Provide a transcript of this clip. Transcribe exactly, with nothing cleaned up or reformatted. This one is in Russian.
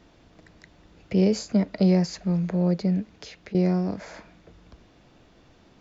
песня я свободен кипелов